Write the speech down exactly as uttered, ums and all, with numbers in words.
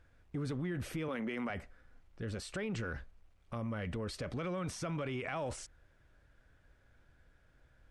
it was a weird feeling being like, there's a stranger on my doorstep, let alone somebody else.